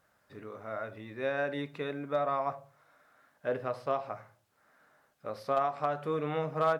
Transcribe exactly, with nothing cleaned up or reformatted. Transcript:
مثلها في ذلك البرعة. الفصاحة فصاحة المفرد